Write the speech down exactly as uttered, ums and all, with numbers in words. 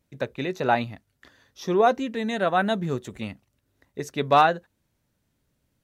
तक के लिए चलाई हैं। शुरुआती ट्रेनें रवाना भी हो चुकी हैं। इसके बाद